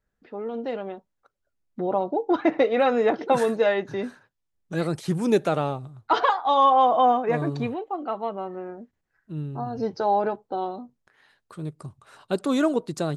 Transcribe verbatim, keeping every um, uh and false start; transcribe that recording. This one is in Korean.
별론데 이러면 뭐라고? 이러는 약간 뭔지 알지? 약간 기분에 따라, 어어어 약간 어, 기분판가 봐 나는. 아 음, 진짜 어렵다. 그러니까. 아, 또 이런 것도 있잖아.